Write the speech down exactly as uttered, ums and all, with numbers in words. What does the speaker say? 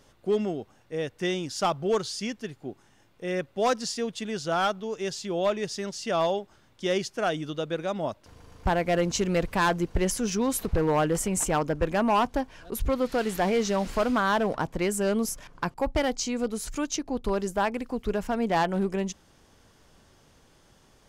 como é, tem sabor cítrico, é, pode ser utilizado esse óleo essencial que é extraído da bergamota. Para garantir mercado e preço justo pelo óleo essencial da bergamota, os produtores da região formaram, há três anos, a Cooperativa dos Fruticultores da Agricultura Familiar no Rio Grande do Sul.